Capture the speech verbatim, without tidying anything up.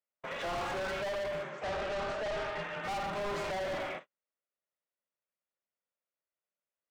step, step, up, full step.